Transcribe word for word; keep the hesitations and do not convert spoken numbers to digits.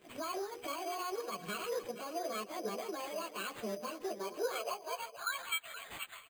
અથવાડિયું કરવેરાનું વધારાનું ચૂકવણી માટે મને મળેલા ટાસ્ક રિટર્નથી વધુ આનંદ